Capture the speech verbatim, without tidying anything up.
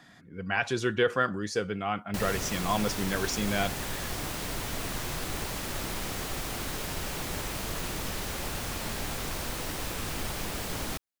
The matches are different. Rusev and Andrade Cien Almas, we've never seen that.